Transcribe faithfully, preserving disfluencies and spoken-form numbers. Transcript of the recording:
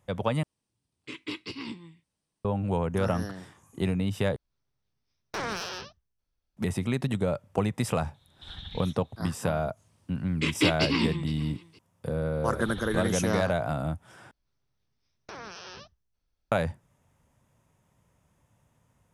Ya pokoknya dong bahwa dia orang Indonesia. Basically itu juga politis lah untuk uh-huh. bisa mm, bisa jadi uh, warga negara Indonesia. Warga negara. Uh. Hai.